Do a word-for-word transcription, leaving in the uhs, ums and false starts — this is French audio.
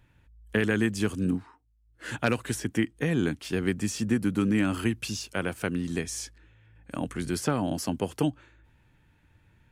Elle allait dire nous, alors que c'était elle qui avait décidé de donner un répit à la famille Less. En plus de ça, en s'emportant,